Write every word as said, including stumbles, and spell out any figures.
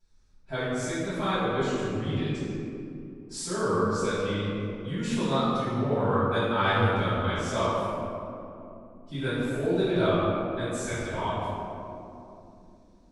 Having signified a wish to read it, "Sir," said he, "you shall not do more than I have done myself." He then folded it up and sent it off.